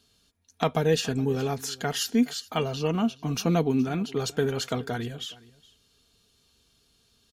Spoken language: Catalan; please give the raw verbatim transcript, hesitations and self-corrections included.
Apareixen modelats càrstics a les zones on són abundants les pedres calcàries.